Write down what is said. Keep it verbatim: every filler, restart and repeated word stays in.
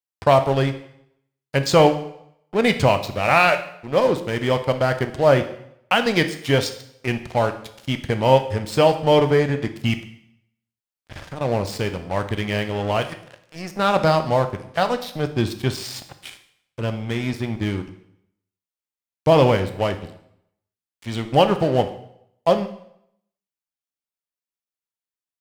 properly. And so when he talks about, ah, who knows, maybe I'll come back and play, I think it's just in part to keep him himself motivated, to keep, I don't want to say the marketing angle alive. He's not about marketing. Alex Smith is just such an amazing dude. By the way, his wife, she's a wonderful woman. Un-